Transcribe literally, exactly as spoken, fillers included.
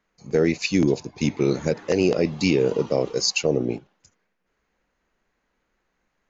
Very few of the people had any idea about astronomy.